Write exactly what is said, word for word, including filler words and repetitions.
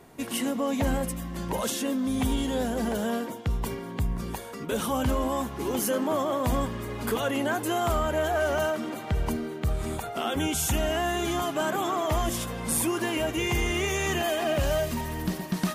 که باید باشه میره، به حال و روز ما کاری نداره، همیشه یا براش زوده یا دیره.